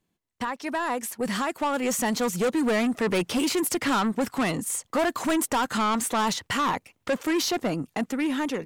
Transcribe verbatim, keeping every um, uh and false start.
Pack your bags with high-quality essentials you'll be wearing for vacations to come with Quince. Go to quince dot com slash pack for free shipping and three hundred